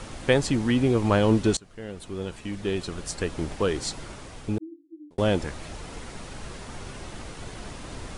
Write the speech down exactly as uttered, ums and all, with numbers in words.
Fancy reading of my own disappearance within a few days of its taking place in the Atlantic.